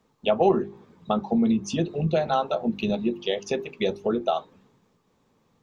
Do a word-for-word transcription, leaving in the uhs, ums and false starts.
Jawohl, man kommuniziert untereinander und generiert gleichzeitig wertvolle Daten.